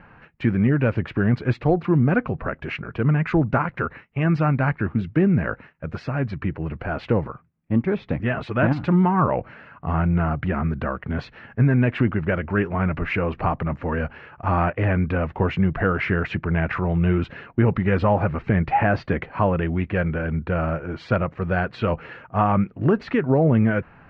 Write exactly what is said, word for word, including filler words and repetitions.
to the near-death experience as told through a medical practitioner, Tim, an actual doctor, hands-on doctor who's been there at the sides of people that have passed over. Interesting. Yeah, so that's yeah. tomorrow on uh, Beyond the Darkness. And then next week we've got a great lineup of shows popping up for you. Uh, and, uh, of course, new Parashare Supernatural news. We hope you guys all have a fantastic holiday weekend and uh, set up for that. So um, let's get rolling. Uh,